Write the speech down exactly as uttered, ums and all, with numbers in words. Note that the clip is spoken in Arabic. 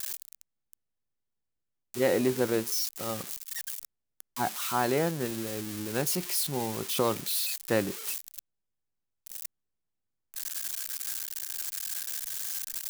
يا اليزابيث اه ح- حاليا ال- اللي ماسك اسمه تشارلز الثالث.